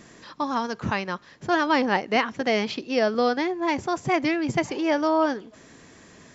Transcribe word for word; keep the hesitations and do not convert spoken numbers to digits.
Oh, I want to cry now. So Ah Ma is like then after that then she eat alone then like so sad during recess you eat alone